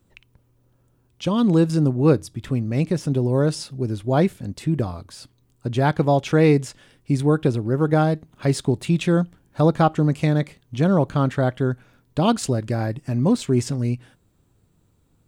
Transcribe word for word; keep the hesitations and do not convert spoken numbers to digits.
John lives in the woods between Mancos and Dolores with his wife and two dogs. A jack of all trades, he's worked as a river guide, high school teacher, helicopter mechanic, general contractor, dog sled guide, and most recently,